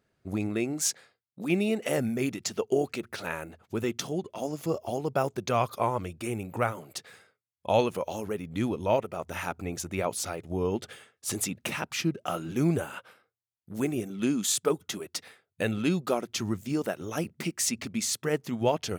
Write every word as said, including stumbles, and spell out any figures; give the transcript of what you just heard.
Winglings, Weenie and Em made it to the Orchid Clan, where they told Oliver all about the Dark Army gaining ground. Oliver already knew a lot about the happenings of the outside world, since he'd captured a Luna. Winnie and Lou spoke to it, and Lou got it to reveal that light pixie could be spread through water